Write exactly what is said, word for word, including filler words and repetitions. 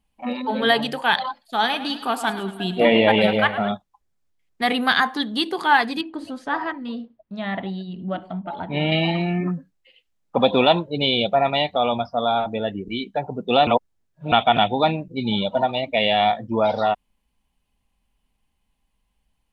Pemula gitu Kak. Soalnya di kosan Lutfi itu Iya, iya, iya, iya. kebanyakan Ha. nerima atlet gitu Kak. Jadi kesusahan nih nyari buat tempat latihan. Hmm, kebetulan ini apa namanya kalau masalah bela diri kan kebetulan akan aku kan ini apa namanya kayak juara